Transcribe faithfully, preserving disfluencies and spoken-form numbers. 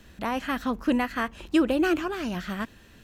ได้ค่ะขอบคุณนะคะอยู่ได้นานเท่าไหร่อะคะ